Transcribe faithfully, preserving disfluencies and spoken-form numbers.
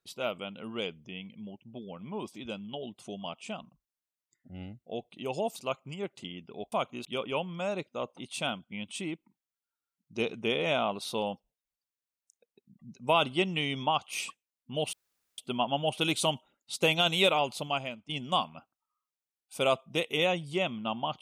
även Reading mot Bournemouth i den noll två matchen. Mm. Och jag har lagt ner tid och faktiskt, jag, jag har märkt att i Championship det, det är alltså varje ny match måste man, man måste liksom stänga ner allt som har hänt innan. För att det är jämna matcher